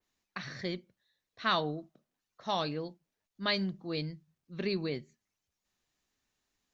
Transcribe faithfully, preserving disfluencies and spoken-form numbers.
achub, pawb, coel, maengwyn, friwydd